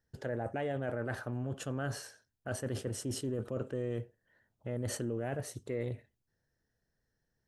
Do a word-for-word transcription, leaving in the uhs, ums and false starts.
estar en la playa, me relaja mucho más hacer ejercicio y deporte en ese lugar, así que